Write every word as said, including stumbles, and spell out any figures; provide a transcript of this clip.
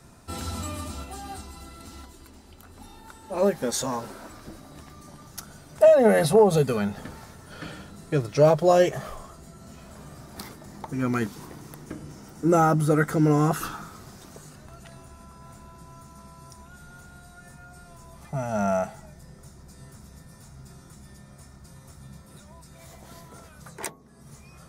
I like that song. Anyways, what was I doing? Got the drop light. I got my knobs that are coming off. Uh,